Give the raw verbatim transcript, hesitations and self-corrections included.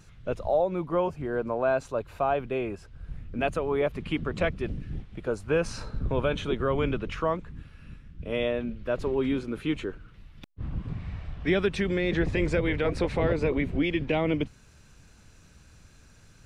That's all new growth here in the last like five days. And that's what we have to keep protected, because this will eventually grow into the trunk, and that's what we'll use in the future. The other two major things that we've done so far is that we've weeded down in between